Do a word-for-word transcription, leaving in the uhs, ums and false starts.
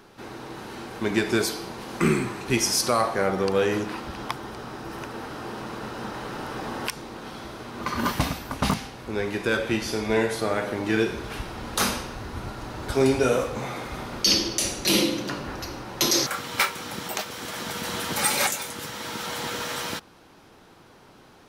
I'm gonna get this piece of stock out of the lathe. And then get that piece in there so I can get it cleaned up.